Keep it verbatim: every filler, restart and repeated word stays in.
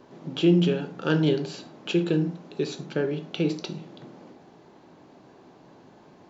Ginger Onions Chicken IS very tasty